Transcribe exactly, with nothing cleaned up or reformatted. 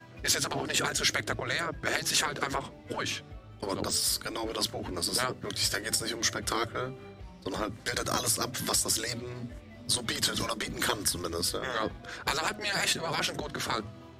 Ist jetzt aber auch nicht allzu spektakulär, behält sich halt einfach ruhig. Aber so. Das ist genau wie das Buch. Das ist ja. wirklich, da geht es nicht um Spektakel, sondern halt bildet alles ab, was das Leben so bietet oder bieten kann zumindest. Ja. Ja. Also hat mir echt überraschend gut gefallen.